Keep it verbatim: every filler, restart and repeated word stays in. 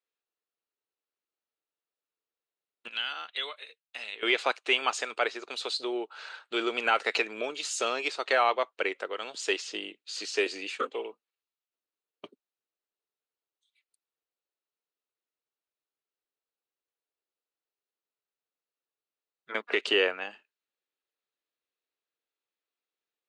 Não, eu, é, eu ia falar que tem uma cena parecida como se fosse do, do Iluminado, que é aquele monte de sangue, só que é água preta. Agora eu não sei se, se isso existe, eu tô. O que que é, né?